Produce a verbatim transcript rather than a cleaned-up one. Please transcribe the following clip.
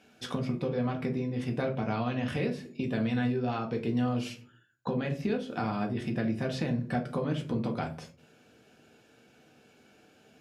Es consultor de marketing digital para O N Ges y también ayuda a pequeños comercios a digitalizarse en catcommerce punto cat.